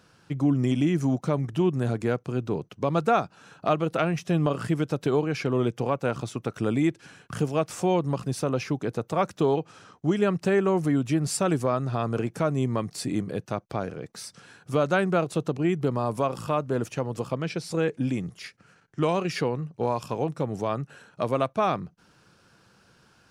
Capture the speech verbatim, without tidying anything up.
עיגול נילי והוקם גדוד נהגי הפרדות. במדע, אלברט איינשטיין מרחיב את התיאוריה שלו לתורת היחסות הכללית, חברת פורד מכניסה לשוק את הטרקטור, וויליאם טיילור ויוג'ין סליבן האמריקנים ממציאים את הפיירקס. ועדיין בארצות הברית במעבר חד ב-אלף תשע מאות וחמש עשרה לינץ'. לא הראשון או האחרון כמובן, אבל הפעם